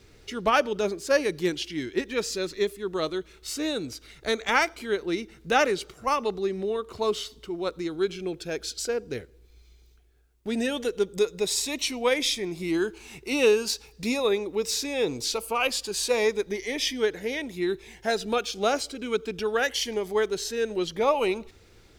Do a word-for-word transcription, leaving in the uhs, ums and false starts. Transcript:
Your Bible doesn't say against you. It just says if your brother sins. And accurately, that is probably more close to what the original text said there. We know that the, the, the situation here is dealing with sin. Suffice to say that the issue at hand here has much less to do with the direction of where the sin was going